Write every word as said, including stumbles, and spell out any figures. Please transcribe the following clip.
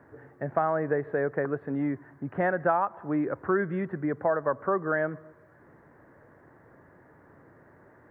And finally, they say, okay, listen, you, you can adopt. We approve you to be a part of our program.